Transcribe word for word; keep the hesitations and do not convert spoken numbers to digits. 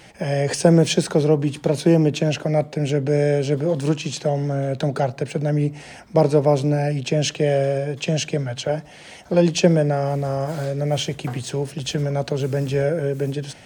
Chcemy wszystko zrobić, pracujemy ciężko nad tym, żeby, żeby odwrócić tą, tą kartę. Przed nami bardzo ważne i ciężkie, ciężkie mecze, ale liczymy na, na, na naszych kibiców, liczymy na to, że będzie, będzie